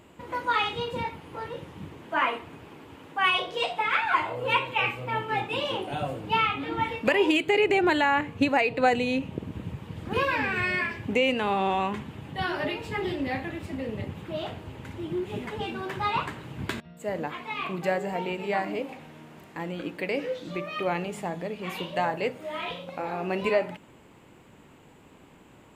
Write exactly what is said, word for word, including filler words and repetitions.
তো पाहिजे कोणी पाय पाहिजे का या ट्रॅक्टर मध्ये या ऑटोमध्ये। बरं ही तरी दे मला, ही व्हाईट वाली दे ना। तर रिक्षा देऊन दे, ऑटो रिक्षा देऊन दे। हे हे दोन गाड्या। चला पूजा झालेली आहे आणि इकडे बिट्टू आणि सागर हे सुद्धा आलेत मंदिरात।